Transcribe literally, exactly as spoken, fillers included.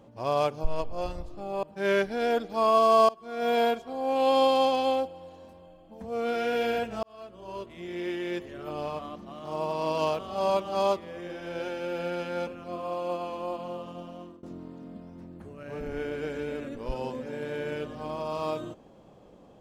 alabanza de la verdad, buena noticia para la tierra. Pueblo de la